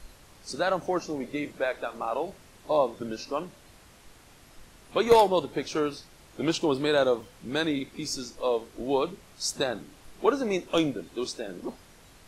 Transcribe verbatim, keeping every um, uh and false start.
So that, unfortunately, we gave back that model of the Mishkan. But you all know the pictures. The Mishkan was made out of many pieces of wood, stand. What does it mean, oimdim, those stands?